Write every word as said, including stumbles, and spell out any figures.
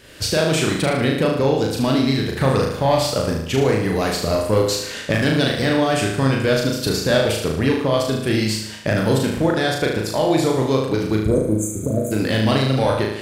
Establish a retirement income goal that's money needed to cover the cost of enjoying your lifestyle, folks. And then we're going to analyze your current investments to establish the real cost and fees. And the most important aspect that's always overlooked with, with and, and money in the market